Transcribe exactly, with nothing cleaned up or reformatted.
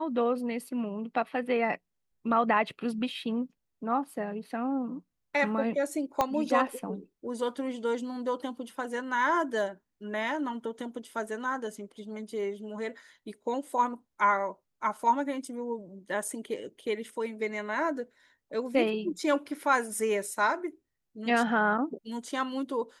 maldoso nesse mundo pra fazer a maldade pros bichinhos. Nossa, isso é um- É, uma porque assim, como os outros, judiação. os outros dois não deu tempo de fazer nada, né? Não deu tempo de fazer nada, simplesmente eles morreram. E conforme a, a forma que a gente viu, assim, que, que eles foram envenenados, eu vi que não Sei. tinha o que fazer, sabe? Não tinha, Aham. não tinha muito.